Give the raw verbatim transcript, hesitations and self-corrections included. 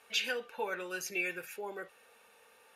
Edge Hill Portal is near the former